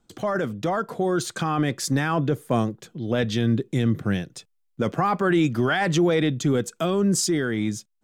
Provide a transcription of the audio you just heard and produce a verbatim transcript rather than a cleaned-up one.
part of Dark Horse Comics' now defunct Legend imprint. The property graduated to its own series